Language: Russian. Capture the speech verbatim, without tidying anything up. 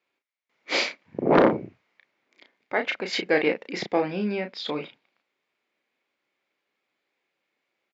Пачка сигарет. Исполнение Цой.